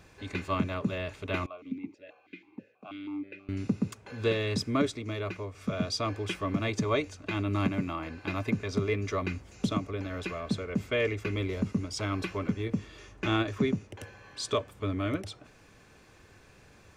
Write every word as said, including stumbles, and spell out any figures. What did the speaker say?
you can find out there for download on the internet. Um, there's mostly made up of uh, samples from an eight oh eight and a nine oh nine, and I think there's a Lindrum sample in there as well, so they're fairly familiar from a sounds point of view. Uh, if we stop for the moment,